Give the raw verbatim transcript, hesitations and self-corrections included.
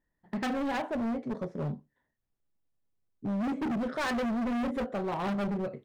انا مش عارفه مين اللي خسران. دي قاعده جديده لسه مطلعاها دلوقتي.